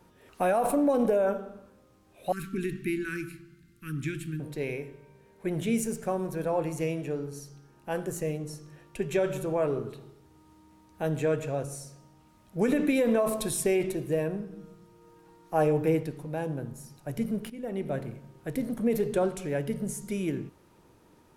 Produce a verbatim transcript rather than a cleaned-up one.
I often wonder, what will it be like on Judgment Day when Jesus comes with all his angels and the saints to judge the world and judge us? Will it be enough to say to them, I obeyed the commandments, I didn't kill anybody, I didn't commit adultery, I didn't steal?